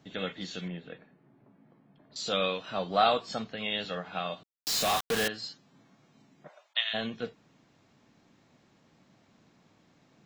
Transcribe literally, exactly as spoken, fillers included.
particular piece of music. So how loud something is or how soft it is. And the